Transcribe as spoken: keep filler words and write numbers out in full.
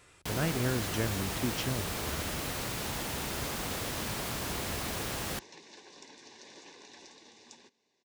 The night air is generally too chilly.